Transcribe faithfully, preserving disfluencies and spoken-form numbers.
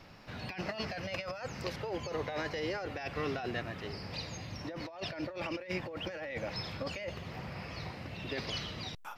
Control करने के बाद उसको ऊपर उठाना चाहिए और बैक रोल डाल देना चाहिए। जब बॉल कंट्रोल हमारे ही कोर्ट में रहेगा। ओके, देखो